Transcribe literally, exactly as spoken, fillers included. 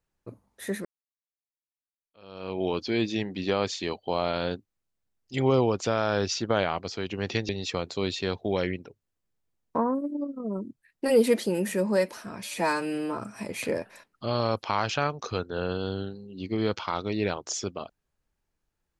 是什么？呃，我最近比较喜欢，因为我在西班牙嘛，所以这边天气你喜欢做一些户外运动。哦，那你是平时会爬山吗？还是？呃，爬山可能一个月爬个一两次吧。